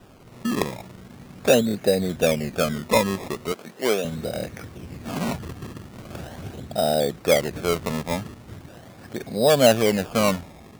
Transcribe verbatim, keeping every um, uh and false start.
Yeah. Tiny, tiny, tiny, tiny, tiny foot. That's the earring back. I got it. There's on the phone. It's getting warm out here in the sun.